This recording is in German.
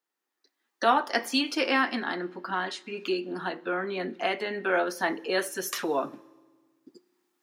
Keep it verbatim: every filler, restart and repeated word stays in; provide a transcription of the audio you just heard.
Dort erzielte er in einem Pokalspiel gegen Hibernian Edinburgh sein erstes Tor.